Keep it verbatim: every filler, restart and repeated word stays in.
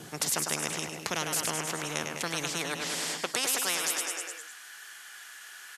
into something that he put on his phone for me to, for me to hear. But basically, it was